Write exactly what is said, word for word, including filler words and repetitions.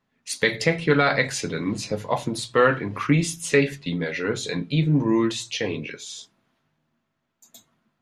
Spectacular accidents have often spurred increased safety measures and even rules changes.